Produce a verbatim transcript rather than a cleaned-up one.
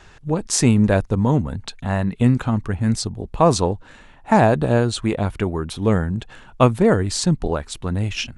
What seemed at the moment an incomprehensible puzzle had, as we afterwards learned, a very simple explanation.